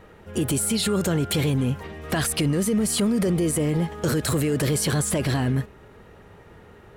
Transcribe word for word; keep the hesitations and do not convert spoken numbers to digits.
et des séjours dans les Pyrénées. Parce que nos émotions nous donnent des ailes, retrouvez Audrey sur Instagram.